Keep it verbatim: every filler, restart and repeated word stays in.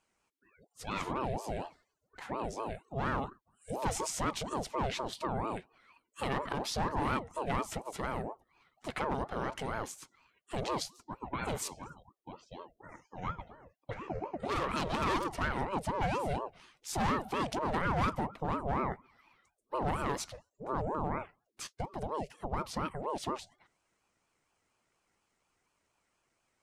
It's crazy. Crazy. Wow. This is such an inspirational story. And I'm, I'm so glad you guys took the time to come on the podcast. And just, it's, yeah, I know all the time, it's amazing. So I'm thinking about what the point were. We were asked, what were Tip of the week, a website, a resource,